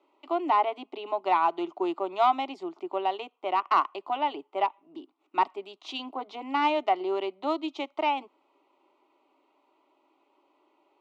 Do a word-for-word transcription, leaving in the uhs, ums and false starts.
secondaria di primo grado, il cui cognome risulti con la lettera A e con la lettera B. Martedì cinque gennaio dalle ore dodici e trenta